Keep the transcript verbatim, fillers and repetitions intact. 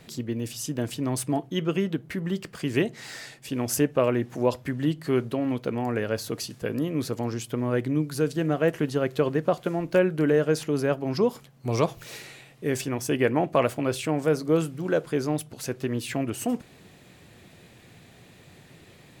qui bénéficie d'un financement hybride public-privé, financé par les pouvoirs publics, dont notamment l'A R S Occitanie. Nous avons justement avec nous Xavier Marette, le directeur départemental de l'A R S Lozère. Bonjour. Bonjour. Et financé également par la Fondation Vasgos, d'où la présence pour cette émission de son.